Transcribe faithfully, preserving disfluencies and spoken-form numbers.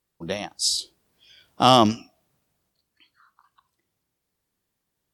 dance. Um,